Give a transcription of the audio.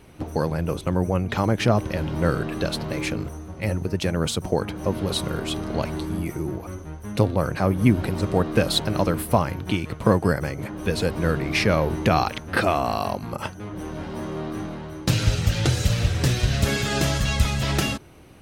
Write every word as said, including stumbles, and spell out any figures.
Orlando's number one comic shop and nerd destination, and with the generous support of listeners like you. To learn how you can support this and other fine geek programming, visit nerdy show dot com.